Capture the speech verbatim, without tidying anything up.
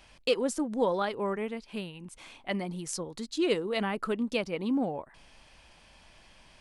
It was the wool I ordered at Haines, and then he sold it you, and I couldn't get any more."